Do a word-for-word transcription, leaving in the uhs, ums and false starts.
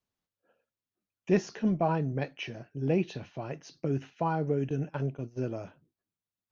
This combined mecha later fights both Fire Rodan and Godzilla.